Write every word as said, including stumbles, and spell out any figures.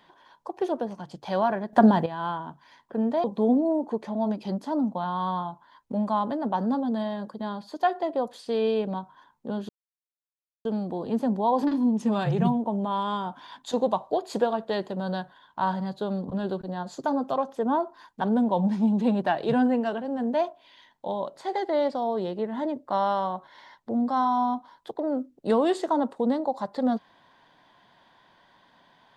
커피숍에서 같이 대화를 했단 말이야. 근데 너무 그 경험이 괜찮은 거야. 뭔가 맨날 만나면은 그냥 쓰잘데기 없이 막 요즘 뭐 인생 뭐 하고 사는지 막 이런 것만 주고받고 집에 갈 때 되면은 '아 그냥 좀 오늘도 그냥 수다는 떨었지만 남는 거 없는 인생이다.' 이런 생각을 했는데 어 책에 대해서 얘기를 하니까 뭔가 쪼끔 여유 시간을 보낸 것 같으면